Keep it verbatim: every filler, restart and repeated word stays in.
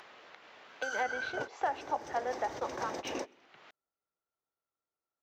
In addition, such top talent does not come cheap.